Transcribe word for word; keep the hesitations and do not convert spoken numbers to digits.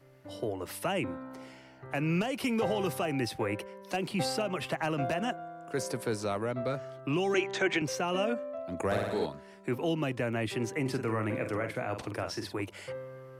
Hall of Fame. And making the Hall of Fame this week, thank you so much to Alan Bennett, Christopher Zaremba, Laurie Turgeon-Salo, and Greg Bourne, who've all made donations into the running of the Retro Hour podcast this week.